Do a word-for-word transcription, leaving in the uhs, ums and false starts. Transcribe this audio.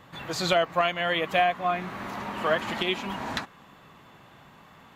This is our primary attack line for extrication.